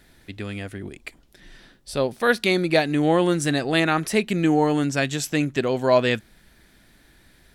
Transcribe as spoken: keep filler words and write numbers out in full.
be doing every week. So first game, you got New Orleans and Atlanta. I'm taking New Orleans. I just think that overall they have